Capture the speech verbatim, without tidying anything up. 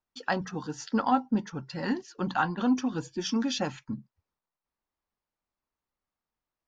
Ein Touristenort mit Hotels und anderen touristischen Geschäften.